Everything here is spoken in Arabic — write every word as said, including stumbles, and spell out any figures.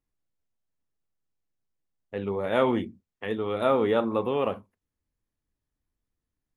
حلو قوي. حلو قوي، يلا دورك.